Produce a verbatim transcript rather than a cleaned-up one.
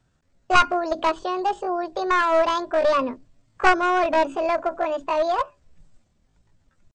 la publicación de su última obra en coreano, ¿Cómo volverse loco con esta vida?